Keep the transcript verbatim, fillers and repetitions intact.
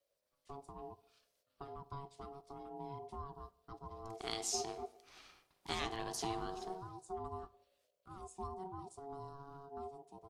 Eh sì, eh te lo consiglio molto.